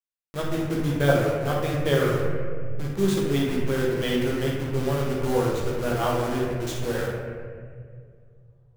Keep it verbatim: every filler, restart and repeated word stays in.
Nothing could be better, nothing fairer, conclusively declared the Major, making for one of the doors that led out into the square.